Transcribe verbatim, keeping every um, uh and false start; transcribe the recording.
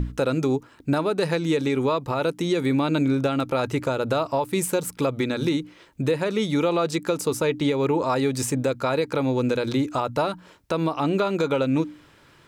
ಹತ್ತರಂದು ನವದೆಹಲಿಯಲ್ಲಿರುವ ಭಾರತೀಯ ವಿಮಾನ ನಿಲ್ದಾಣ ಪ್ರಾಧಿಕಾರದ ಆಫೀಸರ್ಸ್ ಕ್ಲಬ್ಬಿನಲ್ಲಿ ದೆಹಲಿ ಯೂರಾಲಜಿಕಲ್ ಸೊಸೈಟಿಯವರು ಆಯೋಜಿಸಿದ್ದ ಕಾರ್ಯಕ್ರಮವೊಂದರಲ್ಲಿ ಆತ ತಮ್ಮ ಅಂಗಾಂಗಗಳನ್ನು